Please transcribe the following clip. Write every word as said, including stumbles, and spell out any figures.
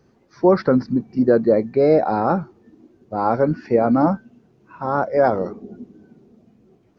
Vorstandsmitglieder der G Ä A waren ferner Hr.